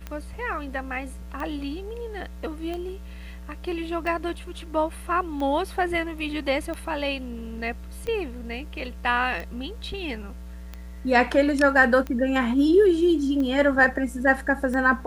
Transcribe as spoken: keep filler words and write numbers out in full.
fosse real. Ainda mais ali, menina, eu vi ali aquele jogador de futebol famoso fazendo vídeo desse. Eu falei, não é possível, né? Que ele tá mentindo. E aquele jogador que ganha rios de dinheiro vai precisar ficar fazendo